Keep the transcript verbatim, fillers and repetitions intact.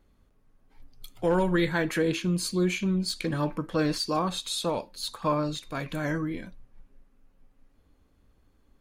Oral rehydration solutions can help replace lost salts caused by diarrhea.